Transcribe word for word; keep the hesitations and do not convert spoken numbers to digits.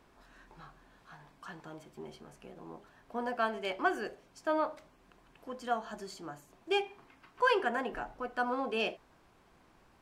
まあ、あの簡単に説明しますけれども、こんな感じでまず下のこちらを外します。でコインか何かこういったもので